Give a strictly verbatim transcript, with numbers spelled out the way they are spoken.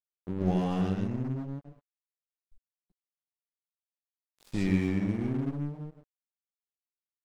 One, two,